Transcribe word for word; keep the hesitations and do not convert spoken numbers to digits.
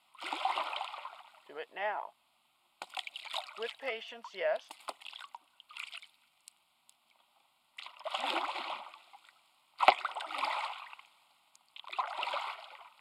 Do it now. With patience, yes.